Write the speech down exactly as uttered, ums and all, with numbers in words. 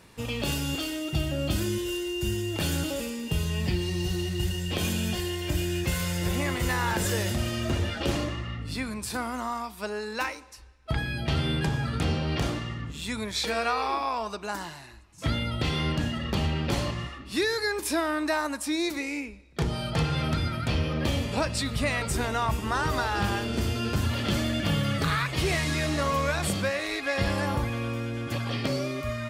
Hear me now, I say, you can turn off a light, you can shut all the blinds, you can turn down the T V, but you can't turn off my mind. I can't get no rest, baby.